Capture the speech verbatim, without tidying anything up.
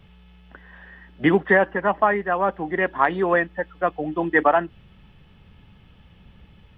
미국 제약회사 파이자와 독일의 바이오엔테크가 공동 개발한